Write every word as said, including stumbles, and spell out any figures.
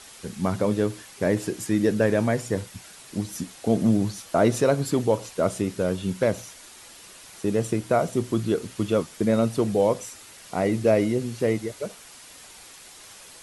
Marcar um dia, que aí se- seria, daria mais certo. O, se- com, o, aí será que o seu box aceita Gympass? Se ele aceitasse, eu podia, podia treinar no seu box, aí daí a gente já iria pra...